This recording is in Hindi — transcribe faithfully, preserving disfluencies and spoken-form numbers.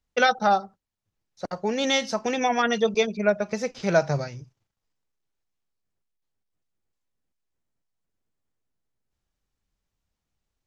खेला था। शकुनी ने शकुनी मामा ने जो गेम खेला था कैसे खेला था भाई।